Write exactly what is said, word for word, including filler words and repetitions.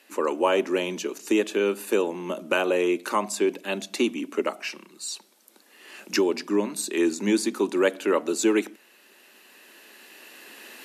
for a wide range of theatre, film, ballet, concert and T V productions. George Gruntz is musical director of the Zurich